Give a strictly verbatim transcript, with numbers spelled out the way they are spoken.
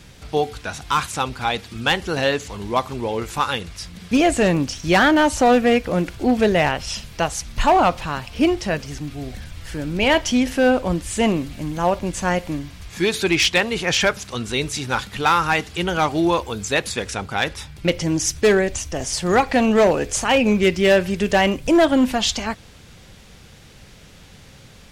Book, das Achtsamkeit, Mental Health und Rock'n'Roll vereint. Wir sind Jana Solveig und Uwe Lerch, das Powerpaar hinter diesem Buch. Für mehr Tiefe und Sinn in lauten Zeiten. Fühlst du dich ständig erschöpft und sehnst dich nach Klarheit, innerer Ruhe und Selbstwirksamkeit? Mit dem Spirit des Rock'n'Roll zeigen wir dir, wie du deinen inneren verstärkst.